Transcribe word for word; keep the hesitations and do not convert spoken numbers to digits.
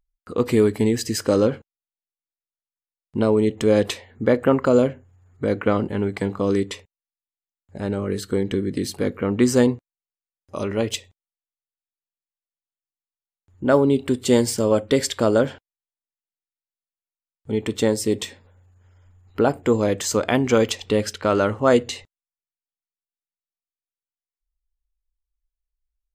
Okay, we can use this color. Now we need to add background color, background, and we can call it, and our is going to be this background design. Alright. Now we need to change our text color. We need to change it black to white, so Android text color white.